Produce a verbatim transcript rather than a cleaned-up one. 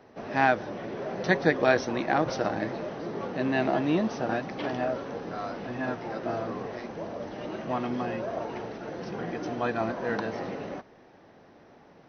have Tech-Tek glass on the outside, and then on the inside I have I have uh, one of my, let's see if I can get some light on it, there it is.